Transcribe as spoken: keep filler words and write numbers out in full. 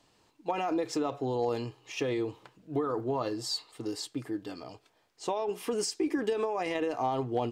why not mix it up a little and show you where it was for the speaker demo. So for the speaker demo, I had it on one